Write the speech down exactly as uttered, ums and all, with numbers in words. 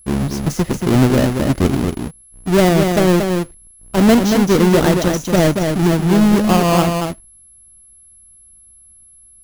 specifically in the work that you do? Yeah, so I mentioned it in what I just said. You know, we are